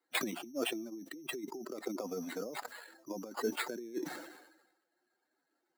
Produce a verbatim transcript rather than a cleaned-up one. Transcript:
Ceny Chin osiągnęły pięć i pół procent wzrost wobec cztery